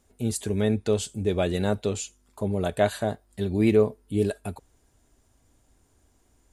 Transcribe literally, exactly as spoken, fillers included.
instrumentos de vallenatos como la caja, el güiro y el acordeón.